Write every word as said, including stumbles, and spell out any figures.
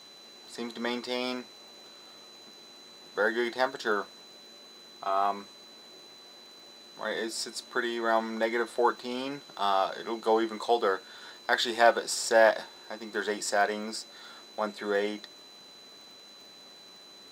seems to maintain very good temperature. Um, right, it sits pretty around negative fourteen. Uh, it'll go even colder. I actually have it set, I think there's eight settings, one through eight.